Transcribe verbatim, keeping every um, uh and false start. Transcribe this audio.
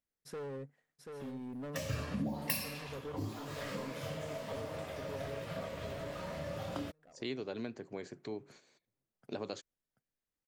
Entonces, si no nos ponemos de acuerdo en cómo la realizamos, probablemente pueda haber caos. Sí, totalmente, como dices tú, las votaciones